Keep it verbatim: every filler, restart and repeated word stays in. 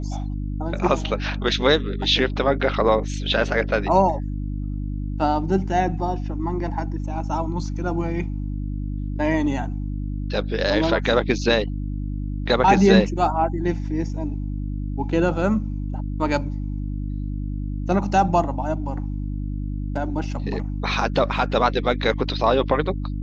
عملت كده اصلا مرة. مش مهم، مش شربت مانجا خلاص مش عايز حاجه تانية. اه، ففضلت قاعد بقى اشرب مانجا لحد ساعة ساعة ونص كده، ابويا ايه لقاني يعني. طب آه، والله العظيم. فجابك ازاي؟ جابك قعد ازاي؟ يمشي بقى، قعد يلف يسأل وكده، فاهم، لحد ما جابني. بس انا كنت قاعد بره بعيط بره، كنت قاعد بشرب بره. حتى حتى بعد المانجا كنت بتعيط برضك؟